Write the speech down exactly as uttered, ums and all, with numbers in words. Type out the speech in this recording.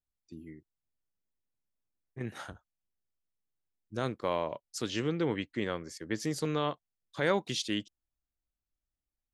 っていう。変な、なんか、そう、自分でもびっくりなんですよ。別にそんな、早起きして生き